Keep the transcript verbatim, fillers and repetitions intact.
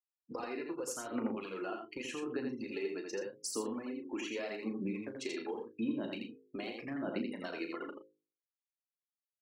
ഭൈരവ് ബസാറിന് മുകളിലുള്ള കിഷോർഗഞ്ച് ജില്ലയിൽ വെച്ച് സുർമയും കുഷിയാരയും വീണ്ടും ചേരുമ്പോൾ ഈ നദി മേഘ്ന നദി എന്നറിയപ്പെടുന്നു.